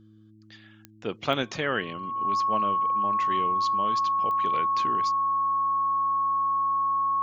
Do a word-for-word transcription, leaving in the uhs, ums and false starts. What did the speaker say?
The planetarium was one of Montreal's most popular tourist attractions.